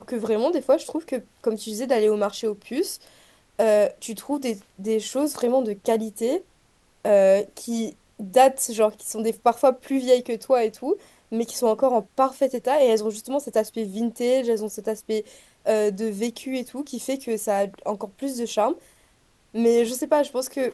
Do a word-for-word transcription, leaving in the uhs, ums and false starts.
que vraiment, des fois, je trouve que, comme tu disais, d'aller au marché aux puces, euh, tu trouves des, des choses vraiment de qualité euh, qui datent, genre qui sont des, parfois plus vieilles que toi et tout, mais qui sont encore en parfait état et elles ont justement cet aspect vintage, elles ont cet aspect euh, de vécu et tout qui fait que ça a encore plus de charme. Mais je sais pas, je pense que